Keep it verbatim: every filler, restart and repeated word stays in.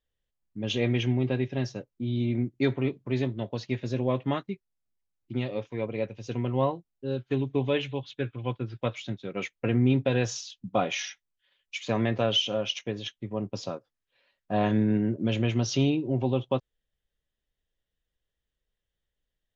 Mas é mesmo muita a diferença. E eu, por, por exemplo, não conseguia fazer o automático, tinha, fui obrigado a fazer o manual. Eh, pelo que eu vejo, vou receber por volta de quatrocentos euros. Para mim parece baixo, especialmente às, às despesas que tive o ano passado. Ahm, mas mesmo assim, um valor de